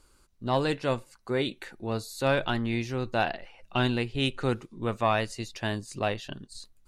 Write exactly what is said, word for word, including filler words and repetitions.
Knowledge of Greek was so unusual that only he could revise his translations.